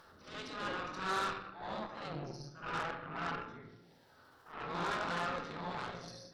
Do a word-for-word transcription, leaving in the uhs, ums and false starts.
All things are commanded you.